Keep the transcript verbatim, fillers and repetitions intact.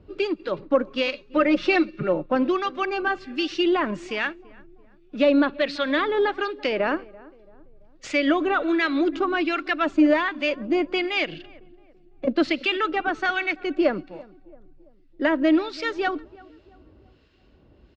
distintos, porque, por ejemplo, cuando uno pone más vigilancia y hay más personal en la frontera, se logra una mucho mayor capacidad de detener. Entonces, ¿qué es lo que ha pasado en este tiempo? Las denuncias y